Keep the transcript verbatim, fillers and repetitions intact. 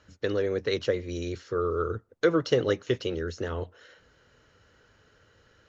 been living with H I V for over ten, like fifteen years now.